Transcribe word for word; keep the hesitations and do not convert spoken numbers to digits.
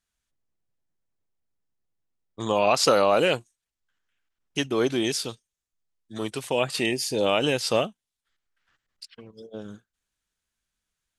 Nossa, olha, que doido isso. Muito forte isso, olha só.